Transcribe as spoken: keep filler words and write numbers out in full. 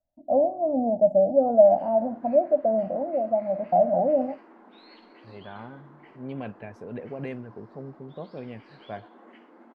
Uống nhiều trà sữa vô là ai cũng không biết, cái tôi uống vô xong rồi tôi phải ngủ luôn á. Thì đó, nhưng mà trà sữa để qua đêm là cũng không không tốt đâu nha. Và